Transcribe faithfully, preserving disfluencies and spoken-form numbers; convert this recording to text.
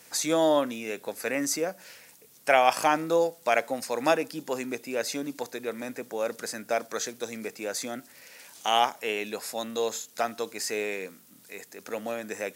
y de conferencia, trabajando para conformar equipos de investigación y posteriormente poder presentar proyectos de investigación a eh, los fondos tanto que se este, promueven desde aquí.